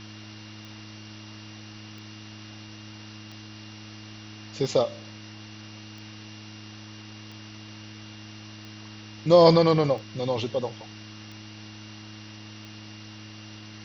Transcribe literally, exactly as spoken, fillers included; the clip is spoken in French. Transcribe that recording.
C'est ça. Non, non, non, non, non. Non, non, j'ai pas d'enfant.